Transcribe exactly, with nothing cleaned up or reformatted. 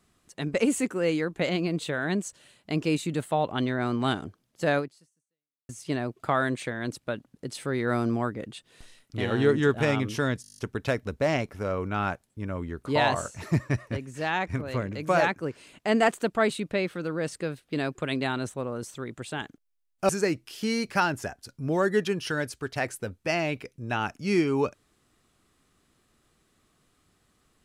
And basically, you're paying insurance in case you default on your own loan. So it's just, it's, you know, car insurance, but it's for your own mortgage. Yeah, and, or you're you're paying um, insurance to protect the bank, though, not, you know, your car. Yes, exactly, exactly. But, and that's the price you pay for the risk of, you know, putting down as little as three percent. This is a key concept. Mortgage insurance protects the bank, not you.